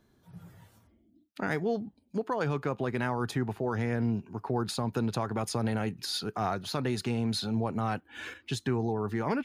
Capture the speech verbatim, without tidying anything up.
All right, we'll we'll probably hook up like an hour or two beforehand, record something to talk about Sunday nights, uh, Sunday's games and whatnot. Just do a little review. I'm gonna